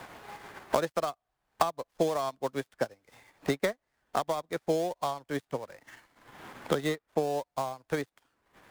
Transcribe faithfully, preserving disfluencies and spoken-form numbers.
और इस तरह अब फोर आर्म को ट्विस्ट करेंगे, ठीक है। अब आपके फोर आर्म ट्विस्ट हो रहे हैं, तो ये फोर आर्म ट्विस्ट